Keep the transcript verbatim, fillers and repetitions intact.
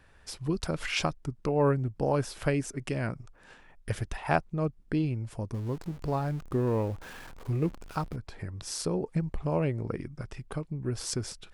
would have shut the door in the boy's face again, if it had not been for the little blind girl who looked up at him so imploringly that he couldn't resist